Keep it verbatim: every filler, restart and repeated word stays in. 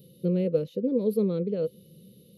anlamaya başladım ama o zaman bile